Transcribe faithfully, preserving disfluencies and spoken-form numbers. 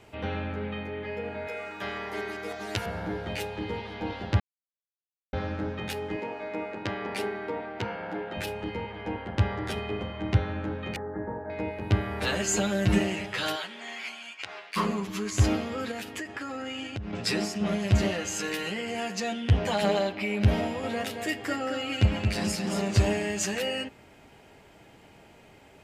ऐसा देखा नहीं खूबसूरत कोई जिस्म जैसे अजंता की मूरत कोई जिस्म जैसे